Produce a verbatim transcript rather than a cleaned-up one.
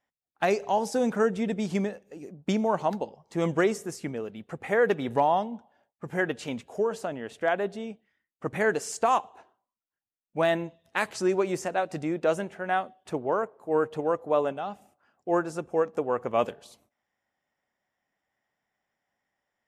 I also encourage you to be humi- be more humble, to embrace this humility. Prepare to be wrong. Prepare to change course on your strategy. Prepare to stop when actually what you set out to do doesn't turn out to work or to work well enough or to support the work of others.